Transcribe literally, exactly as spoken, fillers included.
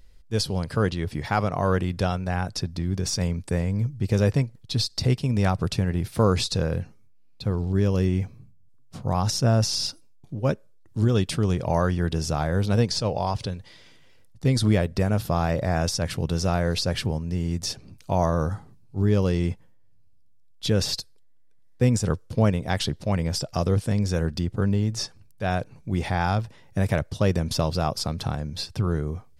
This will encourage you, if you haven't already done that, to do the same thing, because I think just taking the opportunity first to to really process what really truly are your desires. And I think so often things we identify as sexual desires, sexual needs, are really just things that are pointing, actually pointing us to other things that are deeper needs that we have, and they kind of play themselves out sometimes through